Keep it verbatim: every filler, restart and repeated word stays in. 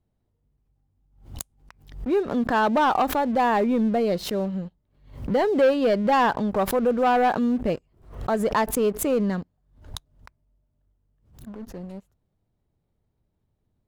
Wim nkaabɔ a ɔfa da a wim bɛyɛ hyew ho. Dɛm da yi yɛ da a nkurɔfo dodoɔ ara mpɛ. Ɔdze ateetee nam.